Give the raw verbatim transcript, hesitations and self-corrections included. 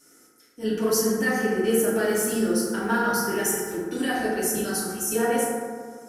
El porcentaje de desaparecidos a manos de las estructuras represivas oficiales